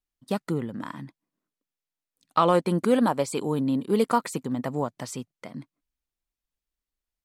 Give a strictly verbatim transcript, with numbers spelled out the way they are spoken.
ja kylmään. Aloitin kylmävesiuinnin yli kaksikymmentä vuotta sitten.